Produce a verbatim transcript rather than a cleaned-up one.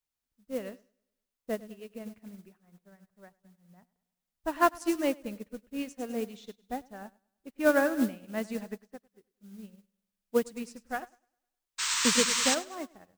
"Dearest," said he, again coming behind her and caressing her neck, "perhaps you may think it would please her ladyship better if your own name, as you have accepted it from me, were to be suppressed. Is it so, my fairest?"